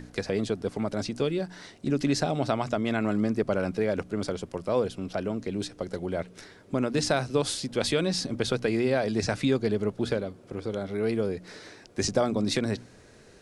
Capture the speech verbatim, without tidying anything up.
que se habían hecho de forma transitoria, y lo utilizábamos además también anualmente para la entrega de los premios a los exportadores, un salón que luce espectacular. Bueno, de esas dos situaciones empezó esta idea, el desafío que le propuse a la profesora Ribeiro de, de si estaba en condiciones de